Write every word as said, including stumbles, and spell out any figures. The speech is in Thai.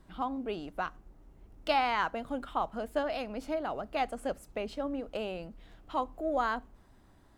ห้องบรีฟอะแกเป็นคนขอเพอร์เซอร์เองไม่ใช่เหรอว่าแกจะเสิร์ฟสเปเชียลมิลเองเพราะกลัว